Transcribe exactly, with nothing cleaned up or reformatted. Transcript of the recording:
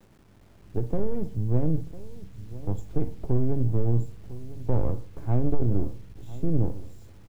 The terrorists went for straight Korean hoes for a kinder look, she notes.